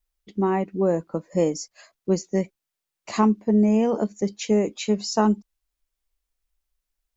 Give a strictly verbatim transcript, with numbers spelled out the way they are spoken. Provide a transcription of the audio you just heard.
admired work of his was the campanile of the church of Santa Maria.